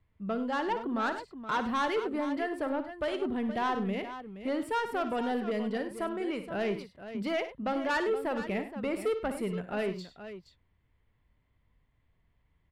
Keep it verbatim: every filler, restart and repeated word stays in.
बंगालक माछ आधारित व्यंजन सभक पैघ भंडार में हिल्सा सँ बनल व्यंजन सम्मिलित अछि जे बंगाली सबकेँ बेसी पसिन्न अछि।